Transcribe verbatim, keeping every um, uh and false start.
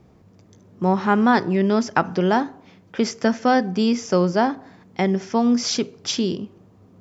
Mohamed Eunos Abdullah Christopher De Souza and Fong Sip Chee